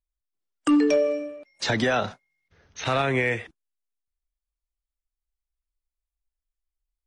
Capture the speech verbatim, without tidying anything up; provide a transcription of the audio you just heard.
자기야, 사랑해.